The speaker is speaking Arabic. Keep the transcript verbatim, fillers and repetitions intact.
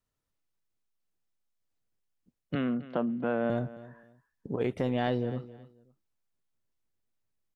امم طب آه، وايه تاني عايز اروح؟